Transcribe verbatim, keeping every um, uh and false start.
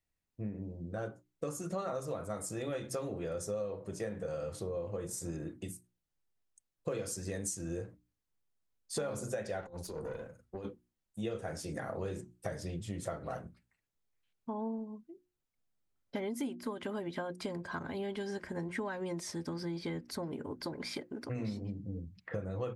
嗯嗯，那都是通常都是晚上吃，因为中午有的时候不见得说会吃一会有时间吃。虽然我是在家工作的人，我也有弹性啊，我也弹性去上班。哦，感觉自己做就会比较健康啊，因为就是可能去外面吃都是一些重油重咸的东嗯西。嗯嗯，可能会